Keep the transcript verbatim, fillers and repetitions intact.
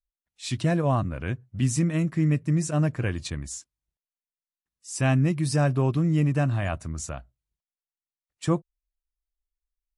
Şikel o anları, bizim en kıymetlimiz ana kraliçemiz. Sen ne güzel doğdun yeniden hayatımıza. Çok